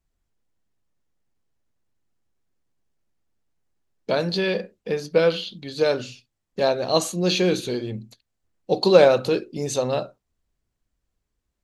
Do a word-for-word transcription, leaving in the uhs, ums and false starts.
Bence ezber güzel. Yani aslında şöyle söyleyeyim. Okul hayatı insana